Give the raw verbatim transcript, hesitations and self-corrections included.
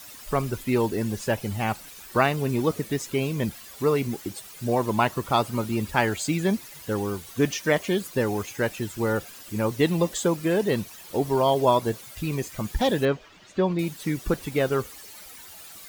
from the field in the second half. Brian, when you look at this game, and really it's more of a microcosm of the entire season, there were good stretches. There were stretches where, you know, didn't look so good. And overall, while the team is competitive, still need to put together